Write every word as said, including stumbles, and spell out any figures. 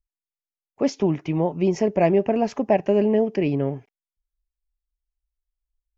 Quest'ultimo vinse il premio per la scoperta del neutrino.